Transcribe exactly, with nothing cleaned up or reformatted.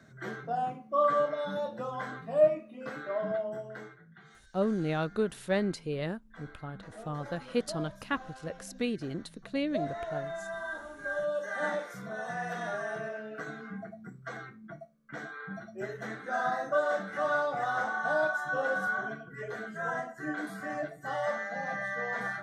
Thankful I don't take it all. Only our good friend here, replied her father, hit on a capital expedient for clearing the place. If you drive a car, I'll tax the street. If you want to sit, I'll tax your